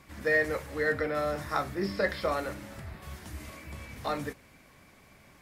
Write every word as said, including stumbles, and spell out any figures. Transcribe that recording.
Then we're gonna have this section on the